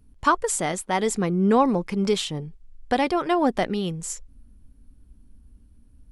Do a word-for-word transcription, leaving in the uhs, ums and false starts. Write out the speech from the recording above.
Papa says that is my normal condition, but I don't know what that means.